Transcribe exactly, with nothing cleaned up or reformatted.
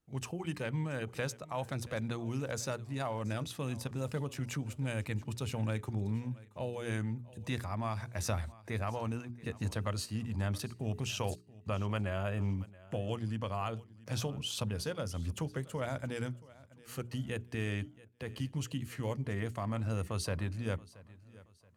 utrolig grimme plastaffaldsbande derude. Altså, vi har jo nærmest fået etableret femogtyve tusind genbrugsstationer i kommunen, og øh, det rammer, altså, det rammer jo ned, jeg, jeg tager godt at sige, i nærmest et åbent sår, når nu man er en borgerlig liberal person, som jeg selv er, som vi to begge to er, Annette, fordi at øh, der gik måske fjorten dage, fra man havde fået sat et lille